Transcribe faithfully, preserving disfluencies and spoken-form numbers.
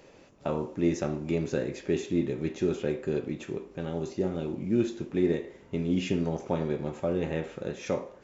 I will play some games like especially the virtual striker which were when I was young I used to play that in Yishun Northpoint where my father have a shop